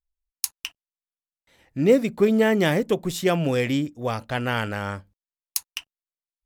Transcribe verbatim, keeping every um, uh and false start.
Nĩ thikũ inyanya hĩtũku cia mweri wa kanana.